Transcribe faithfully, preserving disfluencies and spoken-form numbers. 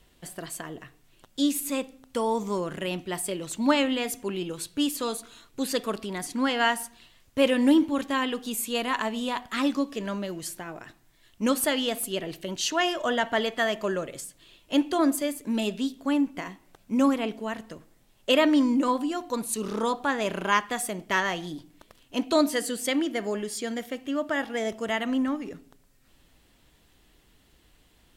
nuestra sala. Hice todo, reemplacé los muebles, pulí los pisos, puse cortinas nuevas, pero no importaba lo que hiciera, había algo que no me gustaba. No sabía si era el feng shui o la paleta de colores. Entonces me di cuenta, no era el cuarto. Era mi novio con su ropa de rata sentada ahí. Entonces usé mi devolución de efectivo para redecorar a mi novio.